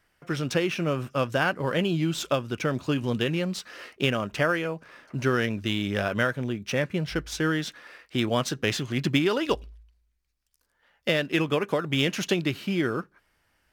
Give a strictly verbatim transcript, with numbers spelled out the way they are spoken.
representation of, of that or any use of the term Cleveland Indians in Ontario during the uh, American League Championship Series. He wants it basically to be illegal. And it'll go to court. It'll be interesting to hear